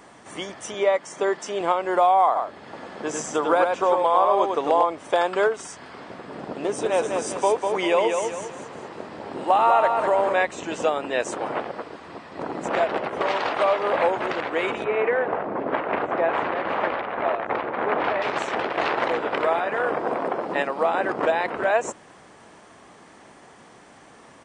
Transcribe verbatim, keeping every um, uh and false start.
V T X thirteen hundred R. This is the retro model with the long fenders. And this one has the spoke wheels. A lot of chrome extras on this one. It's got the chrome cover over the radiator. It's got some extra uh, foot pegs for the rider and a rider backrest.